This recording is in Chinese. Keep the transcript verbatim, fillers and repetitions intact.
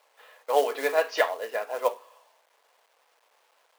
然后我就跟他讲了一下，他说